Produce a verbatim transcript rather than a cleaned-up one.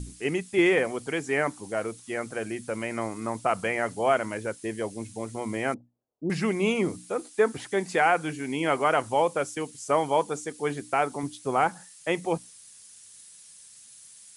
M T é outro exemplo, garoto que entra ali também não não tá bem agora, mas já teve alguns bons momentos. O Juninho, tanto tempo escanteado, o Juninho agora volta a ser opção, volta a ser cogitado como titular. É importante